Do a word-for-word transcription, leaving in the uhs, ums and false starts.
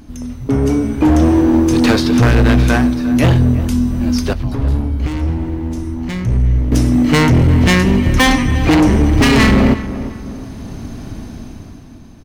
To testify to that fact? Yeah, yeah, that's definitely.